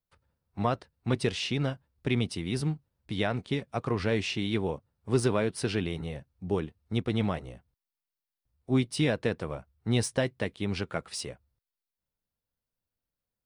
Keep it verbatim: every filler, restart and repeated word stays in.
Мат, матерщина, примитивизм, пьянки, окружающие его, вызывают сожаление, боль, непонимание. Уйти от этого, не стать таким же, как все.